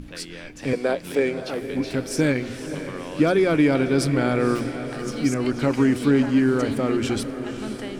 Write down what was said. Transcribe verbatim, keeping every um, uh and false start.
And that thing, I kept saying, yada, yada, yada, doesn't matter. You know, recovery for a year, I thought it was just